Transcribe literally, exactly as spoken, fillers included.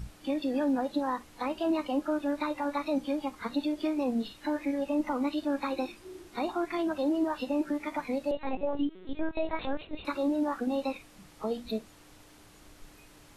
きゅうじゅうよんのいちは、体験や健康状態等がせんきゅうひゃくはちじゅうきゅうねんに失踪する以前と同じ状態です。再崩壊の原因は自然風化と推定されており、異常性が消失した原因は不明です。ほいいち。